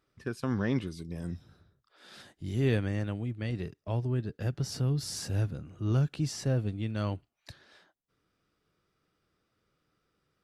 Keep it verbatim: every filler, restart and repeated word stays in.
to some Rangers again. Yeah, man, and we made it all the way to episode seven. Lucky seven, you know.